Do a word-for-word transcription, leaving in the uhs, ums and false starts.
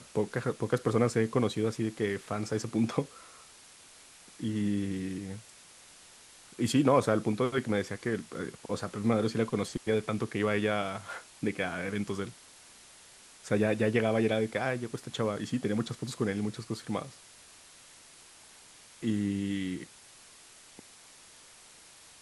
Pocas, pocas personas he conocido así de que fans a ese punto. Y, y sí, no, o sea, el punto de que me decía que, eh, o sea, Pepe Madero sí la conocía de tanto que iba ella de que a eventos de él. O sea, ya, ya llegaba y era de que, ay, llegó esta chava. Y sí, tenía muchas fotos con él y muchas cosas firmadas. Y